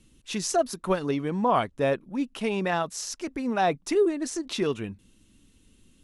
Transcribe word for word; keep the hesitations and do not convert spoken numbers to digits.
She subsequently remarked that we came out skipping like two innocent children.